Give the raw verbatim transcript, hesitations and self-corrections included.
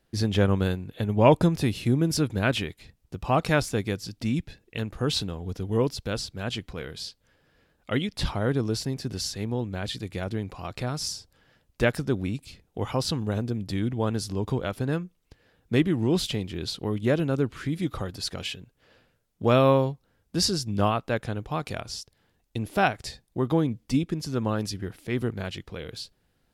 Ladies and gentlemen, and welcome to Humans of Magic, the podcast that gets deep and personal with the world's best Magic players. Are you tired of listening to the same old Magic the Gathering podcasts, Deck of the Week, or how some random dude won his local F N M? Maybe rules changes, or yet another preview card discussion. Well, this is not that kind of podcast. In fact, we're going deep into the minds of your favorite Magic players.